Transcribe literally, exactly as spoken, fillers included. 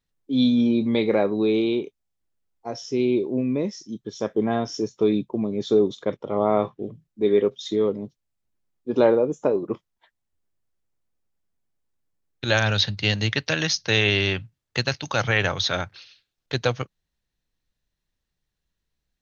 y me gradué hace un mes y pues apenas estoy como en eso de buscar trabajo, de ver opciones. Pues la verdad está duro. Claro, se entiende. ¿Y qué tal este, qué tal tu carrera? O sea, ¿qué tal fue?